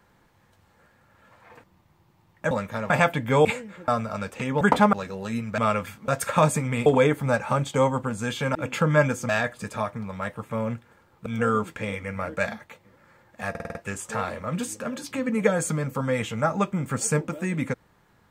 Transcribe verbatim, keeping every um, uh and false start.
Everyone kind of, I have to go on, on the table every time I like lean back, amount of that's causing me away from that hunched over position. A tremendous back to talking to the microphone, the nerve pain in my back at this time. I'm just I'm just giving you guys some information, not looking for sympathy because